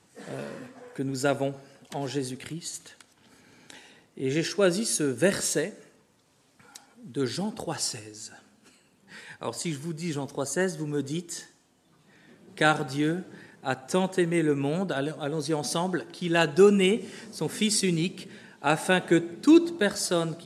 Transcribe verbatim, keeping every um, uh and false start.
euh, que nous avons en Jésus-Christ. Et j'ai choisi ce verset de Jean trois seize. Alors si je vous dis Jean trois seize, vous me dites « Car Dieu a tant aimé le monde, allons-y ensemble, qu'il a donné son Fils unique, afin que toute personne